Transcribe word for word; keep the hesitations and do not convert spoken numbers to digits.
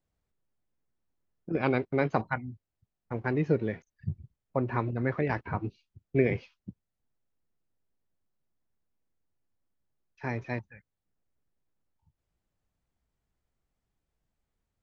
อันนั้นอันนั้นสำคัญสำคัญที่สุดเลยคนทำจะไม่ค่อยอยากทำเหนื่อยใช่ใช่ใช่